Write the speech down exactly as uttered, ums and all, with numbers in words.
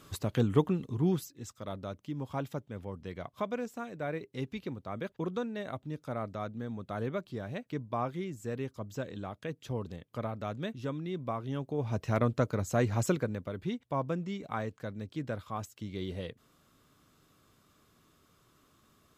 मुस्तकिल रुकन रूस इस करारदाद की मुखालफत में वोट देगा। खबरसां इदारे एपी के मुताबिक उर्दन ने अपनी करारदाद में मुतालबा किया है कि बागी ज़ेरे कब्जा इलाके छोड़ दें। करारदाद में यमनी बागियों को हथियारों तक रसाई हासिल करने पर भी पाबंदी आयद करने की दरख्वास्त की गई है।